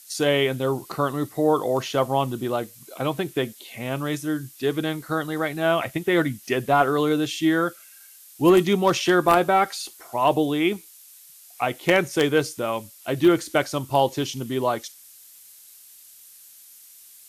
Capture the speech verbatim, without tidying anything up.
say in their current report, or Chevron to be like, I don't think they can raise their dividend currently right now. I think they already did that earlier this year. Will they do more share buybacks? Probably. I can say this, though. I do expect some politician to be like,